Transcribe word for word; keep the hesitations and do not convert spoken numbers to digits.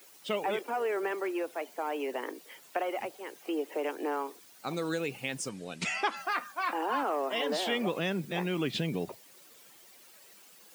So I would probably remember you if I saw you then, but I, I can't see you, so I don't know. I'm the really handsome one. Oh, and hello. single, and, and newly single.